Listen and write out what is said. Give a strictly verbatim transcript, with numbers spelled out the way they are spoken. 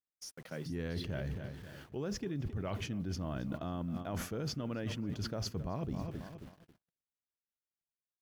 the case. Yeah, okay. Well, let's get into production design. Um, our first nomination we've discussed for Barbie.